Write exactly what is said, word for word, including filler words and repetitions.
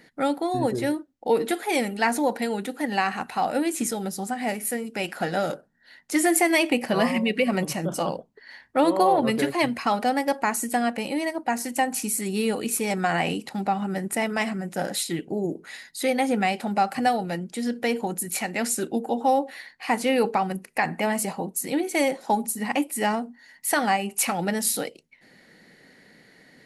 然后我嗯就我就快点拉着我朋友，我就快点拉他跑，因为其实我们手上还有剩一杯可乐，就剩下那一杯可乐还没有被他们哦 抢走。然后过后我哦们就，OK 快点 OK，跑到那个巴士站那边，因为那个巴士站其实也有一些马来同胞他们在卖他们的食物，所以那些马来同胞看到我们就是被猴子抢掉食物过后，他就有帮我们赶掉那些猴子，因为那些猴子它一直要上来抢我们的水。